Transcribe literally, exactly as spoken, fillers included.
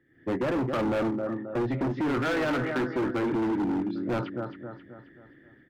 we're getting from them. As you can see, they're very unobtrusive, very easy to use. That's